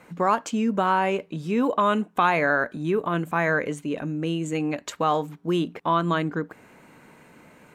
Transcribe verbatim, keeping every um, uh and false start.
brought to you by You on Fire. You on Fire is the amazing twelve-week online group